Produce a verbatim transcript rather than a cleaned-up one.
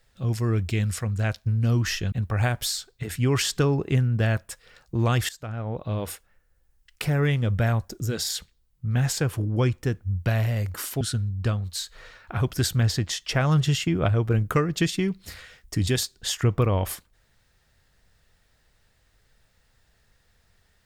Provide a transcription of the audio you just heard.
over again from that notion. And perhaps if you're still in that lifestyle of carrying about this massive weighted bag full of and don'ts, I hope this message challenges you. I hope it encourages you to just strip it off.